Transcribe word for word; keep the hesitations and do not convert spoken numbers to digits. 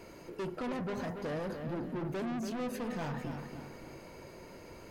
et collaborateur de Gaudenzio Ferrari.